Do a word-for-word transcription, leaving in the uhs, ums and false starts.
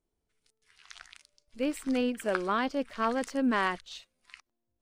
This needs a lighter color to match.